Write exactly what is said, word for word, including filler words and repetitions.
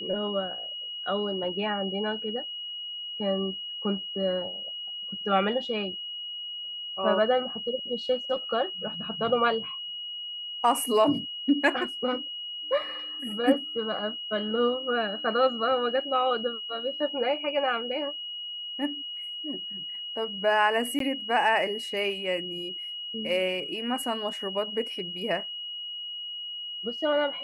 اللي هو اول ما جه عندنا كده كان كنت كنت بعمل له شاي، اه فبدل ما احط له في الشاي سكر رحت حاطه له ملح اصلا. اصلا. بس بقى فاللي هو خلاص بقى هو جات له عقده بقى بيخاف من اي حاجه انا عاملاها. طب على سيرة بقى الشاي يعني، آه، ايه مثلا مشروبات بتحبيها؟ بصي، هو انا